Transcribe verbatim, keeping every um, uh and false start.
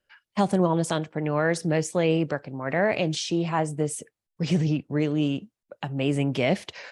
health and wellness entrepreneurs, mostly brick and mortar. And she has this really, really amazing gift